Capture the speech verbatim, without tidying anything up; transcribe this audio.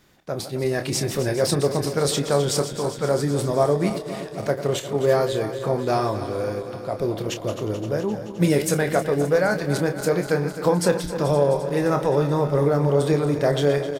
Tam s nimi je nejaký symfoniák. Ja som dokonca teraz čítal, že sa to teraz idú znova robiť a tak trošku viac, že calm down, že tú kapelu trošku akože uberú. My nechceme kapelu uberať, my sme celý ten koncept toho jeden a pol hodinového programu rozdielili tak, že